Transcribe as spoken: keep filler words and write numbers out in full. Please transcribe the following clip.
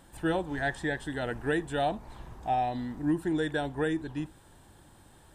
Thrilled. We actually actually got a great job. Um, roofing laid down great. The